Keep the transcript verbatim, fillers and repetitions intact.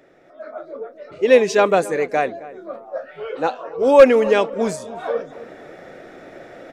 Ile ni shamba ya serikali. Na huo ni unyakuzi.